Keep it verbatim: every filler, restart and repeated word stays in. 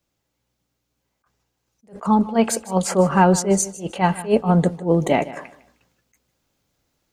The complex also houses a cafe on the pool deck.